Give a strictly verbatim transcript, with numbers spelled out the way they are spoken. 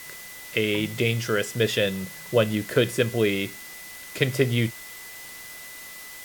a dangerous mission when you could simply continue